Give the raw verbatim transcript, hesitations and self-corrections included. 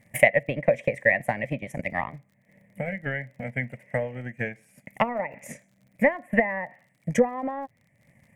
fit of being Coach K's grandson if you do something wrong. I agree. I think that's probably the case. All right. That's that. Drama.